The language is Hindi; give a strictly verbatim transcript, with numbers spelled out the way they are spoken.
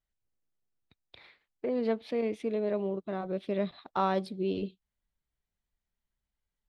फिर जब से इसीलिए मेरा मूड खराब है फिर आज भी।